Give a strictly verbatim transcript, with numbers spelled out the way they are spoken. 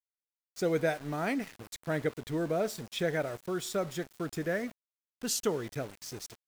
So with that in mind, let's crank up the tour bus and check out our first subject for today, the storytelling system.